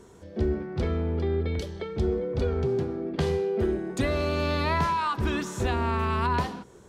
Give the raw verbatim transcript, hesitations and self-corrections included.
Death aside,